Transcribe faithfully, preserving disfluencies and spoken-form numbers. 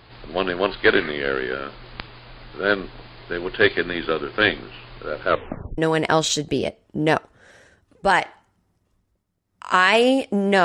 And when they once get in the area, then they will take in these other things that happen. No one else should be it. No. But I know